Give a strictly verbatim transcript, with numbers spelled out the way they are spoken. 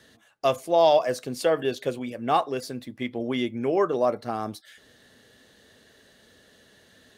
a flaw as conservatives because we have not listened to people. We ignored a lot of times